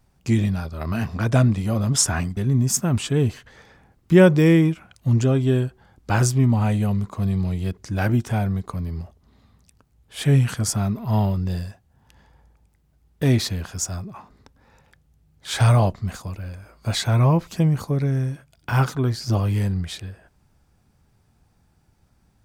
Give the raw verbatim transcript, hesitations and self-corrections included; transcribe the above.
گیری ندارم، من انقدرم دیگه آدم سنگدلی نیستم شیخ. بیا دیر، اونجا یه بزمی مهیا میکنیم و یه لبی تر میکنیم و شیخ صنعانه، ای شیخ صنعان، شراب میخوره و شراب که میخوره عقلش زایل میشه.